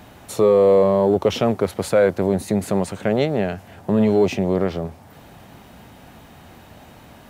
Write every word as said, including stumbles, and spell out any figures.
Лукашенко спасает его инстинкт самосохранения, он у него очень выражен.